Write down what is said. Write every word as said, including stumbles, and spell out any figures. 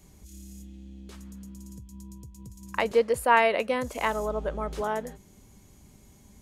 I did decide again to add a little bit more blood.